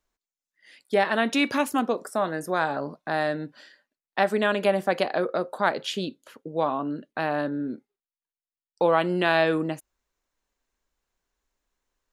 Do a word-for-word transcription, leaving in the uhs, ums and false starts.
Yeah, and I do pass my books on as well. Um, every now and again, if I get a, a quite a cheap one, um, or I know